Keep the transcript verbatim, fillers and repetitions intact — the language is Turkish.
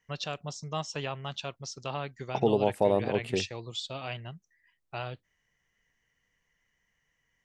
Ona çarpmasındansa yandan çarpması daha güvenli Koluma olarak falan görülüyor herhangi bir okey. şey olursa aynen. Ee,